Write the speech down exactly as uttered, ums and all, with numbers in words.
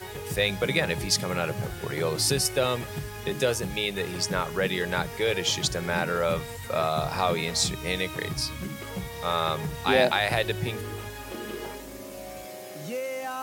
thing. But again, if he's coming out of Pep Guardiola's system, it doesn't mean that he's not ready or not good. It's just a matter of uh, how he in- integrates. Um, yeah. I, I had to ping